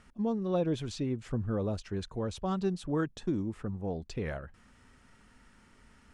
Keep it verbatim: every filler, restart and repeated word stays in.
Among the letters received from her illustrious correspondents were two from Voltaire.